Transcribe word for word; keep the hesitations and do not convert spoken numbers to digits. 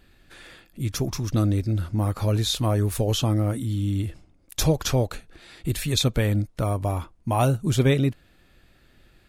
i to tusind nitten. Mark Hollis var jo forsanger i Talk Talk, et firser-band, der var meget usædvanligt.